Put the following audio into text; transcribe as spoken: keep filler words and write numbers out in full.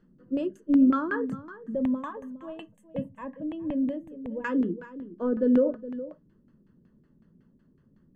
Makes in Mars, the Mars quakes is happening in this valley or the low